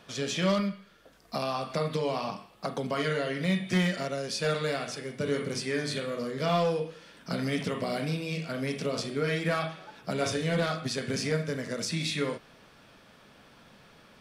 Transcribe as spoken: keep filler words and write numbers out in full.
Asociación, a, tanto a, a compañero de gabinete, agradecerle al secretario de Presidencia, Alberto Delgado, al ministro Paganini, al ministro da Silveira, a la señora vicepresidenta en ejercicio,